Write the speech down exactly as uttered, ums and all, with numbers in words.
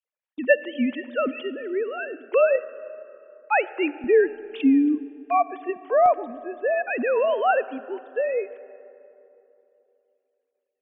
That's a huge assumption, I realize, but I think there's two opposite problems, is that I know a lot of people say